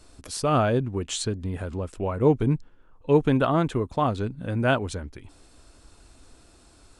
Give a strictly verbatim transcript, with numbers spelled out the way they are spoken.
The side, which Sidney had left wide open, opened onto a closet, and that was empty.